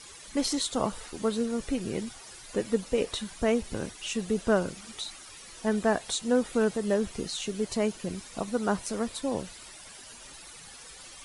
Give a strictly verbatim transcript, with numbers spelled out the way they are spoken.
Missus Toff was of opinion that the bit of paper should be burned, and that no further notice should be taken of the matter at all.